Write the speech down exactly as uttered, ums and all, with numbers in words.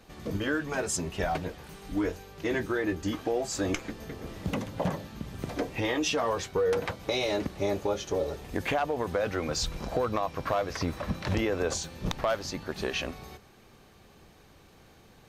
Mirrored medicine cabinet with integrated deep bowl sink, hand shower sprayer, and hand flush toilet. Your cab over bedroom is cordoned off for privacy via this privacy partition.